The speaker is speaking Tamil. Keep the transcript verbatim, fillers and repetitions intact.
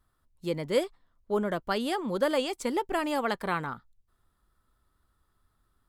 என்னது, உன்னோட பையன் முதலைய செல்லப்பிராணியா வளர்க்கறானா?